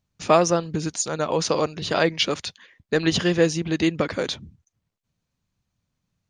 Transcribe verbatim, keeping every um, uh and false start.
Fasern besitzen eine außerordentliche Eigenschaft, nämlich reversible Dehnbarkeit.